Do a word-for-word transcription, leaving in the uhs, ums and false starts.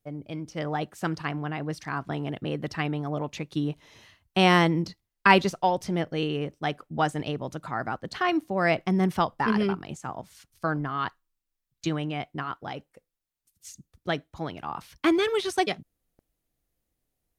and into like sometime when I was traveling, and it made the timing a little tricky. And I just ultimately like wasn't able to carve out the time for it, and then felt bad mm-hmm. about myself for not doing it, not like like pulling it off. And then was just like, yeah.